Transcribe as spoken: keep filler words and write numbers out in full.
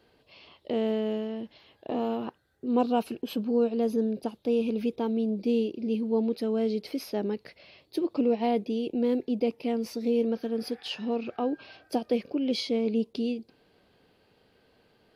آه آه مرة في الأسبوع لازم تعطيه الفيتامين دي اللي هو متواجد في السمك. توكله عادي، مام إذا كان صغير مثلا ست شهور، أو تعطيه كلش ليكيد.